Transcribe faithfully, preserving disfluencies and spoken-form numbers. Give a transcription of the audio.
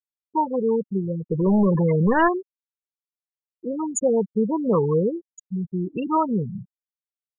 폭으로 들려드린 노래는 이문세의 부른 노을, 사기 일 호님,